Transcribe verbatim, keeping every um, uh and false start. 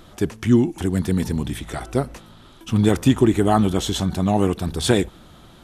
più frequentemente modificata. Sono gli articoli che vanno dal sessantanove all'ottantasei.